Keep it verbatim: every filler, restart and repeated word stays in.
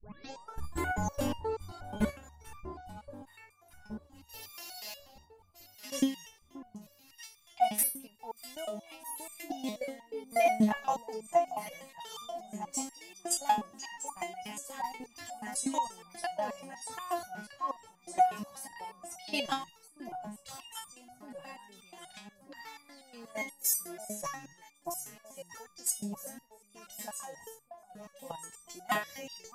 Gottes Liebe gilt für alle. Und die Nachricht